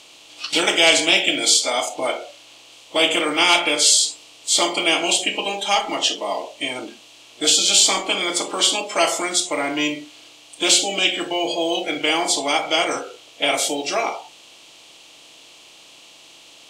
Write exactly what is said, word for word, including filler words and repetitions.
They're the guys making this stuff, but like it or not, that's something that most people don't talk much about. And this is just something, and it's a personal preference, but I mean, this will make your bow hold and balance a lot better at a full draw.